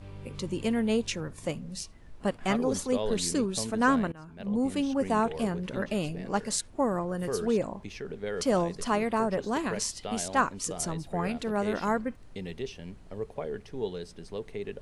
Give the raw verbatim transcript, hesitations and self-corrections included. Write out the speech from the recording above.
to the inner nature of things, but endlessly pursues phenomena, moving without end or aim, like a squirrel in its wheel, till, tired out at last, he stops at some point or other arbit- In addition, a required tool list is located